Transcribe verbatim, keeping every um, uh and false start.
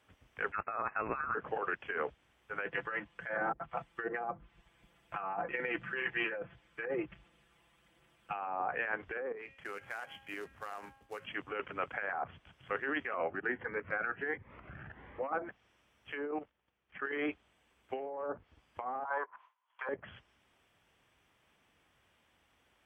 Uh, a live recorder too, and they can bring uh, bring up uh, any previous date uh, and day to attach to you from what you've lived in the past. So here we go, releasing this energy. One, two, three, four, five, six.